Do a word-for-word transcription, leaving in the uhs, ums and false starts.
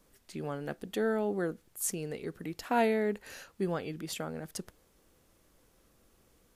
Do you want an epidural? We're seeing that you're pretty tired. We want you to be strong enough to